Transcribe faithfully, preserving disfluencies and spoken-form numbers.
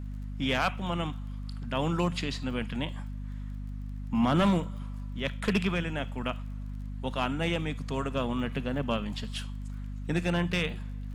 ఈ యాప్ మనం డౌన్లోడ్ చేసిన వెంటనే మనము ఎక్కడికి వెళ్ళినా కూడా ఒక అన్నయ్య మీకు తోడుగా ఉన్నట్టుగానే భావించవచ్చు. ఎందుకనంటే